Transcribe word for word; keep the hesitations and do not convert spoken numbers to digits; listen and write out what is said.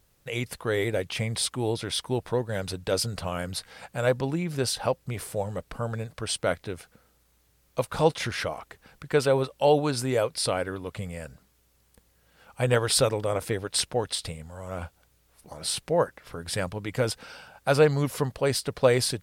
eighth grade, I changed schools or school programs a dozen times, and I believe this helped me form a permanent perspective of culture shock, because I was always the outsider looking in. I never settled on a favorite sports team or on a, on a sport, for example, because as I moved from place to place, it